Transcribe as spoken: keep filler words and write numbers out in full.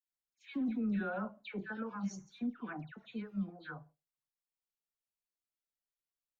Schlesinger est alors investi pour un quatrième mandat.